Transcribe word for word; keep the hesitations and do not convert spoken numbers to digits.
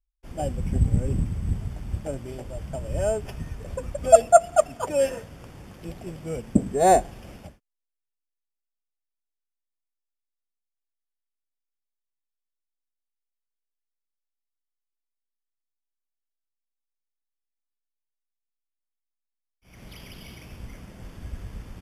Not even trigger ready. That's what it means, like, probably, yeah, it's good, it's good, this is good. Yeah.